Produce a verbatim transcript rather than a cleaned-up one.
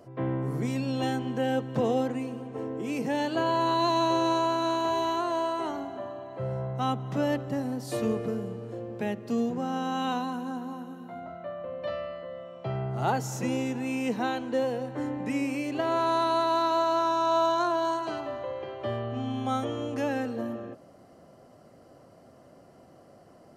විලඳ පොරි ඉහලා අපට සුබ පැතුවා අසිරි හඬ දීලා මංගල